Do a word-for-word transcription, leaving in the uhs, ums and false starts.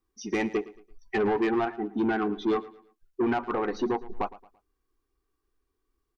Presidente, el gobierno argentino anunció una progresiva ocupación